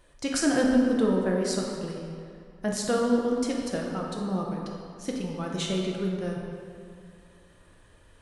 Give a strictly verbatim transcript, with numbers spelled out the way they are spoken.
Dixon opened the door very softly and stole on tiptoe up to Margaret, sitting by the shaded window.